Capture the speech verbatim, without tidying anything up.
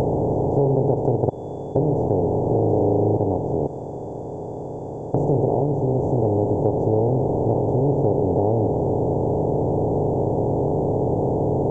Anschließende Meditation noch tiefer in dein